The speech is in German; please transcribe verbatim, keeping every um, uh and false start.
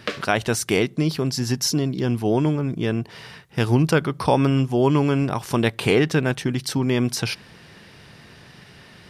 reicht das Geld nicht und sie sitzen in ihren Wohnungen, ihren heruntergekommenen Wohnungen, auch von der Kälte natürlich zunehmend zerstört.